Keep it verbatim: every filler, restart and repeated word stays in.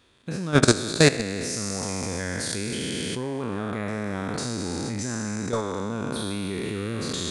Someone